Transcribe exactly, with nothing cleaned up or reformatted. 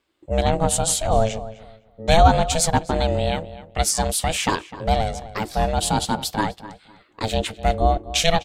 O negócio assim hoje. Deu a notícia da pandemia, precisamos fechar, beleza. Aí foi o meu sócio Abstract. A gente pegou, tira